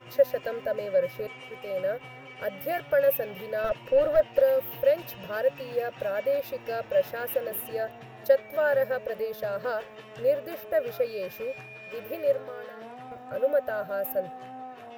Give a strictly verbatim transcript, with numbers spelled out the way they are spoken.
षशतं तमे वर्षे कृतेन अध्यर्पणसन्धिना पूर्वत्र फ्रेञ्च् भारतीयप्रादेशिकप्रशासनस्य चत्वारः प्रदेशाः निर्दिष्टविषयेषु विधिनिर्माणाम् अनुमताः सन्ति।